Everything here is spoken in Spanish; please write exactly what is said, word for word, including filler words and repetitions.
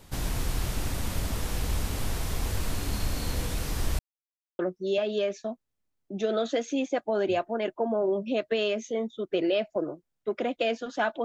tecnología y eso, yo no sé si se podría poner como un G P S en su teléfono. ¿Tú crees que eso sea posible?